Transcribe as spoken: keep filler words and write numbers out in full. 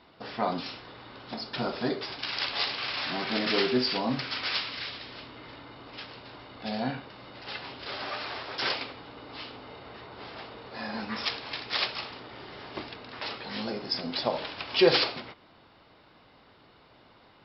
the front. That's perfect. Now I'm going to go with this one. There. And I'm going to lay this on top. Just